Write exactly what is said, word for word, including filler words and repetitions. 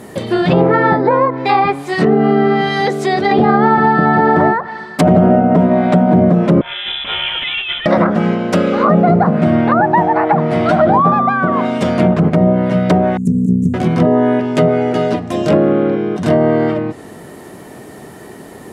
振り払って進むよ。